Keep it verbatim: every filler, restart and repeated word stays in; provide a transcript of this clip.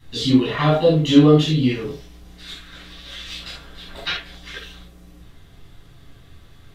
as you would have them do unto you.